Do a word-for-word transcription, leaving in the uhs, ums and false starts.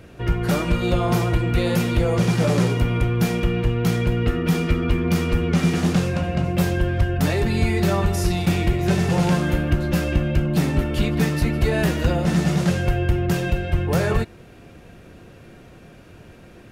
Come along and get your coat. Maybe you don't see the point. Can we keep it together? Where we